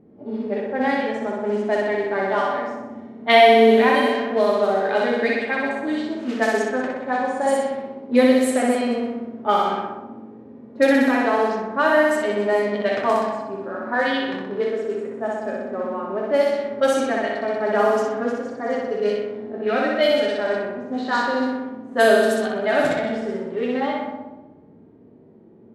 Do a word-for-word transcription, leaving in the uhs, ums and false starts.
You can get it for ninety this month when you spend thirty-five dollars. And you added a couple of our other great travel solutions. You've got this perfect travel set. You end up spending um, two hundred five dollars in products, and then that qualifies you for a party. You can get this week's success to go along with it. Plus, you've got that twenty-five dollars in hostess credit to get a few other things or start with Christmas shopping. So just let me know if you're interested in doing that.